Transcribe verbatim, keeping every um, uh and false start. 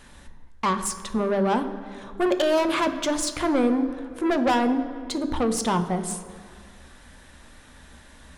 asked Marilla, when Anne had just come in from a run to the post office.